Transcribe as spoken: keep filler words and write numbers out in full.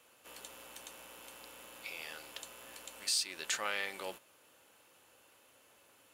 And we see the triangle